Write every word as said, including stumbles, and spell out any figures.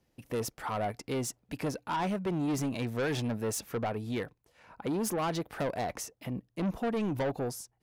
this product is because I have been using a version of this for about a year. I use Logic Pro X, and importing vocals